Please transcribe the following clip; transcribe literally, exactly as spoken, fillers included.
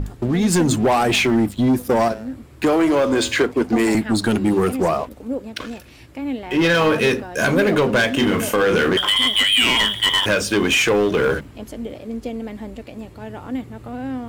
reasons why, Sharif, you thought going on this trip with me was going to be worthwhile. You know, it, I'm going to go back even further. It has to do with shoulder.